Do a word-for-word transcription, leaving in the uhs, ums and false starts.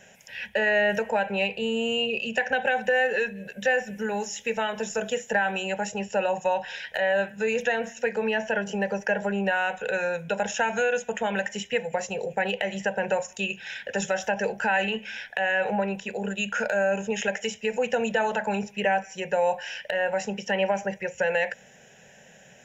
Dokładnie. I, i tak naprawdę jazz, blues śpiewałam też z orkiestrami, właśnie solowo. Wyjeżdżając z swojego miasta rodzinnego, z Garwolina do Warszawy, rozpoczęłam lekcję śpiewu właśnie u pani Eli Zapędowskiej, też warsztaty u Kai, u Moniki Urlik, również lekcję śpiewu i to mi dało taką inspirację do właśnie pisania własnych piosenek.